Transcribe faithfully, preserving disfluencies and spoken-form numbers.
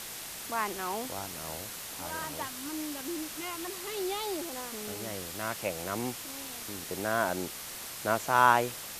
หวานเอาหวานเอาหวานแต่มันแบบแม่มันให้ใหญ่ขนาดให้ใหญ่หน้าแข็งน้ำเป็นหน้าอันหน้าทราย